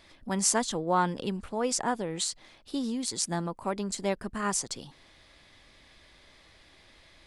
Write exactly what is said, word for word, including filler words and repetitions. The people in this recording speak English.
When such a one employs others, he uses them according to their capacity.